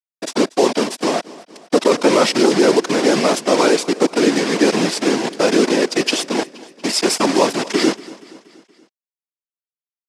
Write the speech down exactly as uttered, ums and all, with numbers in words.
Если потом вклад, но только наши люди обыкновенно оставались непоколебимы, верны своему царю и отечеству, и все соблазны чужих